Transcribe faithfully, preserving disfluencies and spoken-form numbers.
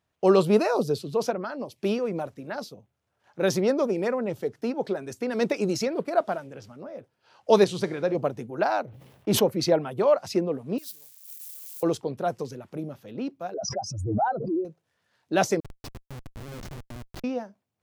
O los videos de sus dos hermanos, Pío y Martinazo, recibiendo dinero en efectivo clandestinamente y diciendo que era para Andrés Manuel. O de su secretario particular y su oficial mayor haciendo lo mismo. O los contratos de la prima Felipa, las casas de Bartlett, las empresas.